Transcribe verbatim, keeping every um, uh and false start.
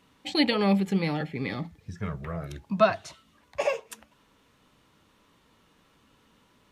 actually don't know if it's a male or female. He's gonna run. But